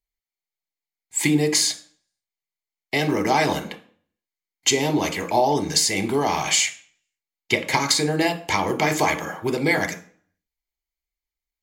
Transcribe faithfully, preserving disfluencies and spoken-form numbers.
Phoenix, and Rhode Island. Jam like you're all in the same garage. Get Cox Internet powered by fiber with American.